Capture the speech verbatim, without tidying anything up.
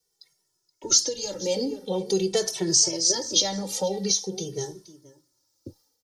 Posteriorment l'autoritat francesa ja no fou discutida.